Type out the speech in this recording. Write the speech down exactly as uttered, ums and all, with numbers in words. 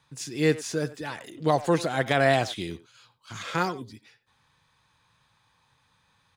It's it's uh, well. First, I got to ask you, how